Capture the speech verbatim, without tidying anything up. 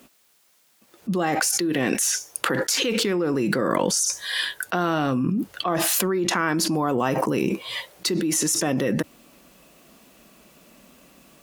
Black students, particularly girls, um, are three times more likely to be suspended